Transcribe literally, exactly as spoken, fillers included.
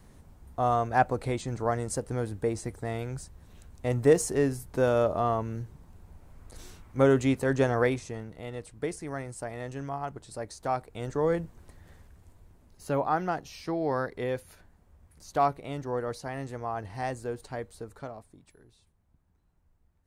um, applications running, except the most basic things. And this is the um, Moto G third generation, and it's basically running CyanogenMod, which is like stock Android. So I'm not sure if stock Android or CyanogenMod has those types of cutoff features.